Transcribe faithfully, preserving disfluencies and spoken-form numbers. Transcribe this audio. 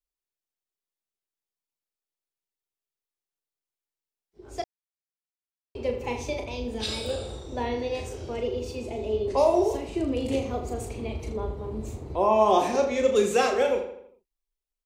Depression, anxiety, loneliness, body issues, and eating. Oh. Social media helps us connect to loved ones. Oh, how beautiful is that, Randall?